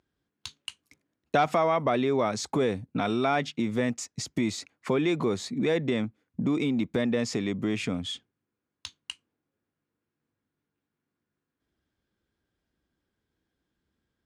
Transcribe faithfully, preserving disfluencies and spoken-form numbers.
Tafawa Balewa Square na large event space for Lagos where dem do independence celebrations.